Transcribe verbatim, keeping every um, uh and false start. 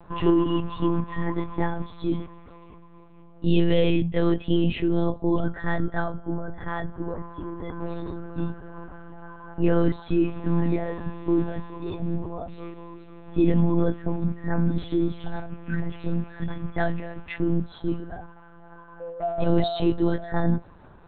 注意听他的消息，因为都听说或看到过他所行的奇迹。有许多人除了芥末，芥末从他们身上马上传教着出去了。有许多贪